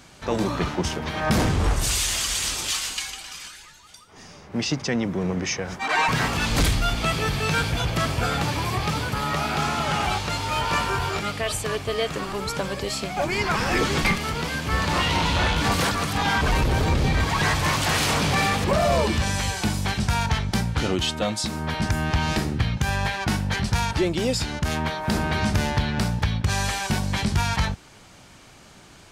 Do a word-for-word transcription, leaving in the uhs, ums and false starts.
Толупить кусок. Месить тебя не будем, обещаю. Мне кажется, в это лето мы будем с тобой тусить. Короче, танцы. Деньги есть?